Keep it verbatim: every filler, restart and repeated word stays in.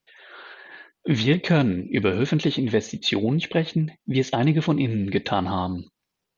Wir können über öffentliche Investitionen sprechen, wie es einige von Ihnen getan haben.